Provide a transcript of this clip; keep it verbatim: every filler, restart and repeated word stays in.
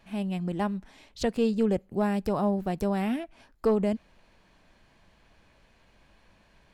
hai không một lăm. Sau khi du lịch qua châu Âu và châu Á, cô đến